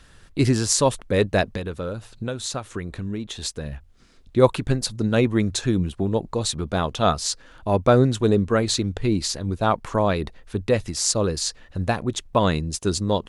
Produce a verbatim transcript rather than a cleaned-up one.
It is a soft bed, that bed of earth. No suffering can reach us there. The occupants of the neighbouring tombs will not gossip about us. Our bones will embrace in peace and without pride, for death is solace, and that which binds does not